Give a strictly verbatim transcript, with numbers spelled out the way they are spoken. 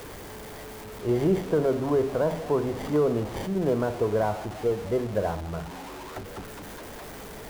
Esistono due trasposizioni cinematografiche del dramma.